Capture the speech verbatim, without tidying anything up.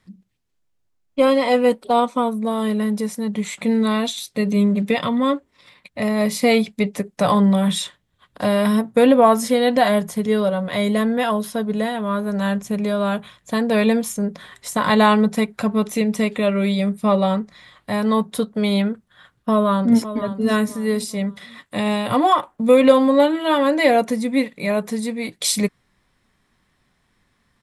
Yani evet, daha fazla eğlencesine düşkünler dediğin gibi ama e, şey bir tık da onlar e, böyle bazı şeyleri de erteliyorlar ama eğlenme olsa bile bazen erteliyorlar. Sen de öyle misin? İşte alarmı tek kapatayım, tekrar uyuyayım falan. E, not tutmayayım falan, Hı. işte düzensiz yaşayayım. E, ama böyle olmalarına rağmen de yaratıcı bir yaratıcı bir kişilik.